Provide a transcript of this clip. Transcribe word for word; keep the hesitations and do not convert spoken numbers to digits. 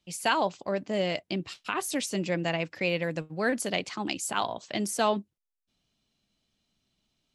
myself or the imposter syndrome that I've created or the words that I tell myself. And so